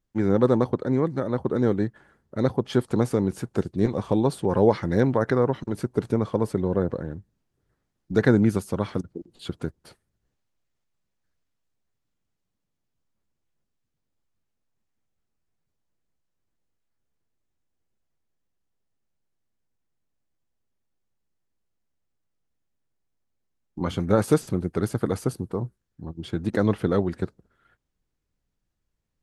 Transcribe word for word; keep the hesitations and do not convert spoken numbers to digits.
اذا انا بدل ما اخد انيوال، لا انا اخد انيوال ايه، انا اخد شيفت مثلا من ستة ل اتنين، اخلص واروح انام، وبعد كده اروح من ستة ل اتنين اخلص اللي ورايا بقى يعني. ده كان الميزه الصراحه اللي في الشيفتات. ما عشان ده اسسمنت، انت لسه في الاسسمنت اهو، ما- مش هيديك انول في الاول كده.